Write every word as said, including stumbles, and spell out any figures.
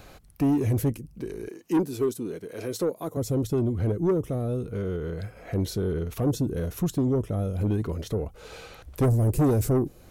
Det, han fik øh, intet seriøst ud af det. Altså, han står akkurat samme sted nu. Han er uafklaret. Øh, hans øh, fremtid er fuldstændig uafklaret. Han ved ikke, hvor han står. Derfor var han ked af at få